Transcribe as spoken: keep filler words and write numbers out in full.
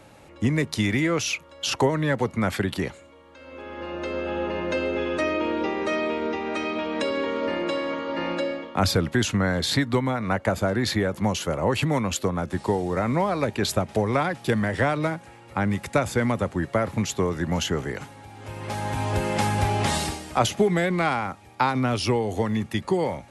είναι κυρίως σκόνη από την Αφρική. Ας ελπίσουμε σύντομα να καθαρίσει η ατμόσφαιρα, όχι μόνο στον Αττικό ουρανό, αλλά και στα πολλά και μεγάλα ανοιχτά θέματα που υπάρχουν στο δημόσιο βίο. Ας πούμε ένα αναζωογονητικό